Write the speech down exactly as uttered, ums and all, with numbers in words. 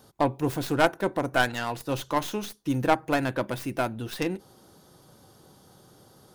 El professorat que pertanya als dos cossos tindrà plena capacitat docent